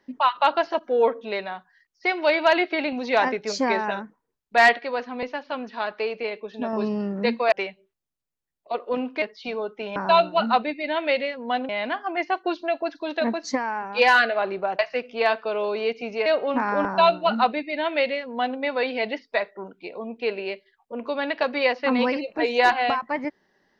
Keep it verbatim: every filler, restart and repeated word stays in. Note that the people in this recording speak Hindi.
पापा का सपोर्ट लेना, सेम वही वाली फीलिंग मुझे आती थी अच्छा। उनके साथ। बैठ के बस हमेशा समझाते ही थे कुछ ना कुछ, हम्म। देखो ऐसे, और उनके अच्छी होती हैं तब हाँ। अभी भी ना मेरे मन में है ना, हमेशा कुछ ना कुछ कुछ ना कुछ अच्छा। ज्ञान वाली बात, ऐसे किया करो ये चीजें, उन उनका हाँ। अभी भी ना मेरे मन में वही है, रिस्पेक्ट उनके उनके लिए। उनको मैंने कभी ऐसे हम नहीं कि वही नहीं, तो भैया स- है। पापा